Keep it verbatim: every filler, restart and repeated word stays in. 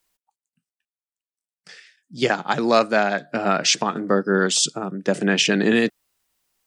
Yeah, I love that uh, Spangenberger's um, definition. And it